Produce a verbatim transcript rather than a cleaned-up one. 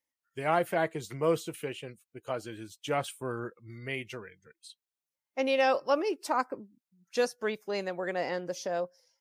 The I FAK is the most efficient because it is just for major injuries. And, you know, let me talk just briefly, and then we're going to end the show.